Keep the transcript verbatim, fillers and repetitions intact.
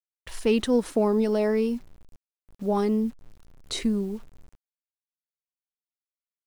Fatal Formulary one, two.